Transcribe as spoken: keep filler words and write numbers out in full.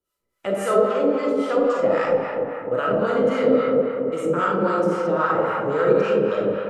And so in this show today, what I'm going to do is I'm going to dive very deeply